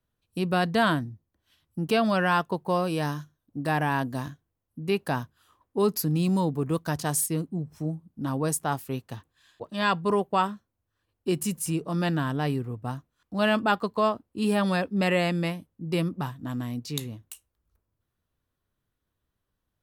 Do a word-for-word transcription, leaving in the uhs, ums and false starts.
Ibadan, nke nwere akụkọ ya gara aga dịka otu n'ime obodo kachasị ukwuu na West Africa, ya bụrụkwa etiti omenala Yoruba, nwere mkpakọrọ ihe mere eme dị mkpa na Nigeria.